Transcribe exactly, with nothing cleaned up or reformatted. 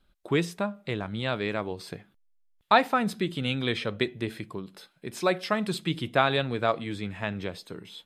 Questa è la mia vera voce. I find speaking English a bit difficult. It's like trying to speak Italian without using hand gestures.